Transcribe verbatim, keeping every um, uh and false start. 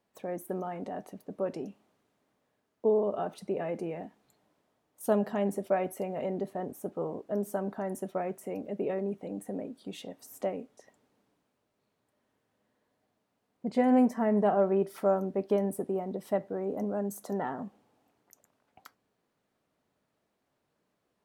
throws the mind out of the body. Or, after the idea, some kinds of writing are indefensible, and some kinds of writing are the only thing to make you shift state. The journaling time that I'll read from begins at the end of February and runs to now.